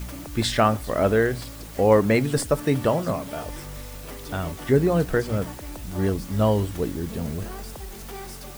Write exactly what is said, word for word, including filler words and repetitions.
be strong for others, or maybe the stuff they don't know about. Um, you're the only person that real knows what you're dealing with.